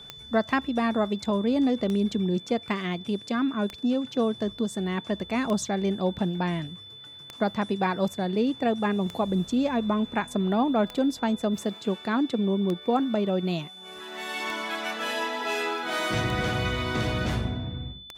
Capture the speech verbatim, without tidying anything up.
រដ្ឋាភិបាលរដ្ឋ Victoria នៅតែមានជំនឿចិត្តថាអាចរៀបចំឲ្យភ្ញៀវចូលទៅទស្សនាព្រឹត្តិការណ៍ Australian Open បានរដ្ឋាភិបាលអូស្ត្រាលីត្រូវបានបង្គាប់បញ្ជាឲ្យបង់ប្រាក់សំណងដល់ជនស្វែងសុំសិទ្ធិជ្រកកោនចំនួនone thousand three hundredនាក់